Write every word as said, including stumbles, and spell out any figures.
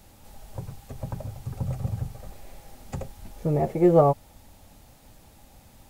So nervige Sau.